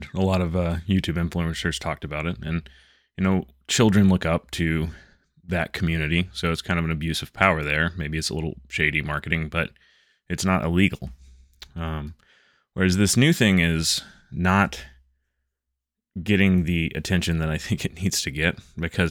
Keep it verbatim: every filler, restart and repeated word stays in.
a lot of uh, YouTube influencers talked about it. And, you know, children look up to that community. So it's kind of an abuse of power there. Maybe it's a little shady marketing, but it's not illegal. Um, whereas this new thing is not getting the attention that I think it needs to get, because